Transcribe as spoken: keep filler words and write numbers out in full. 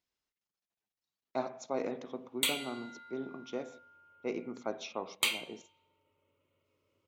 Er hat zwei ältere Brüder namens Bill und Jeff, der ebenfalls Schauspieler ist.